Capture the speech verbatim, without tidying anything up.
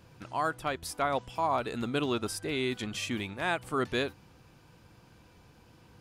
an R-type style pod in the middle of the stage and shooting that for a bit.